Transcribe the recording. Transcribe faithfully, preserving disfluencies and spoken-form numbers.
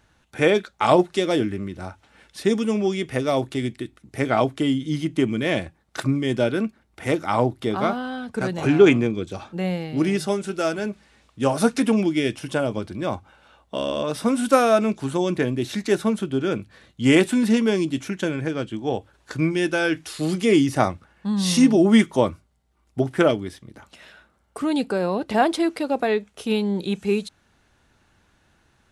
백구 개가 열립니다. 세부 종목이 백구 개, 백구 개이기 때문에 금메달은 백구 개가 아, 다 걸려 있는 거죠. 네. 우리 선수단은 여섯 개 종목에 출전하거든요. 어, 선수단은 구성은 되는데 실제 선수들은 육십삼 명이 이제 출전을 해가지고 금메달 두 개 이상 음. 십오 위권 목표로 하고 있습니다. 그러니까요. 대한체육회가 밝힌 이 베이징